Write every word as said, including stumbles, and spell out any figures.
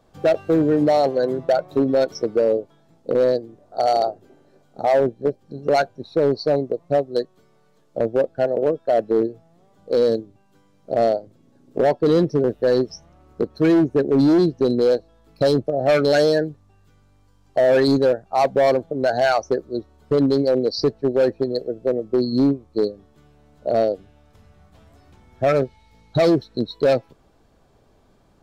got through remodeling about two months ago, and uh, I would just like to show some of the public of what kind of work I do. And uh, walking into the case, the trees that were used in this came from her land, or either I brought them from the house. It was depending on the situation it was going to be used in. Uh, her post and stuff